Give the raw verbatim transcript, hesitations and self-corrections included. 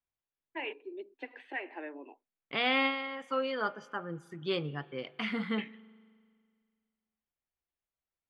世界一めっちゃ臭い食べ物。えー、そういうの私多分すげえ苦手。